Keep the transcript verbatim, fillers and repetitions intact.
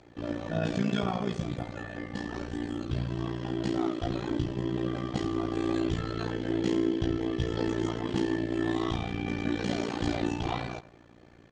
등장하고 있습니다.